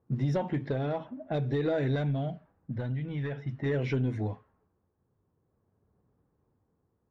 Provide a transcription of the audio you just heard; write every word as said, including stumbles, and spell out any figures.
Dix ans plus tard, Abdellah est l'amant d'un universitaire genevois.